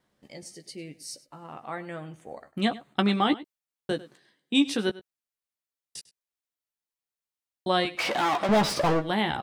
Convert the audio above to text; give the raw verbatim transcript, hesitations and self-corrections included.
institutes uh, are known for. Yep. I mean, my that each of the like uh, almost a lab